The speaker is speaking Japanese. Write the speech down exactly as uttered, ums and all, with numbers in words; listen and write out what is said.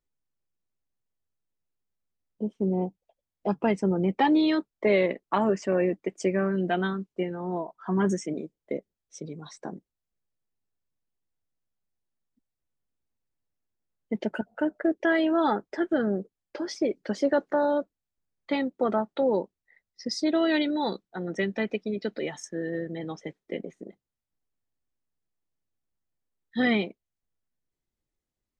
ですね。やっぱりそのネタによって合う醤油って違うんだなっていうのを、はま寿司に行って知りましたね。えっと、価格帯は多分、都市、都市型店舗だと、スシローよりも、あの、全体的にちょっと安めの設定ですね。はい。